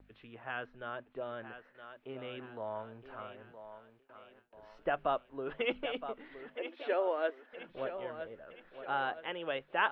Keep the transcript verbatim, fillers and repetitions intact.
which he has not done in a long time. Step up, Louis. Show us what you're made of. Uh, anyway, that